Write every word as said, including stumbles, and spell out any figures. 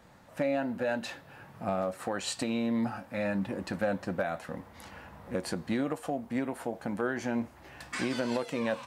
fan vent uh, for steam and to vent the bathroom. It's a beautiful, beautiful conversion. Even looking at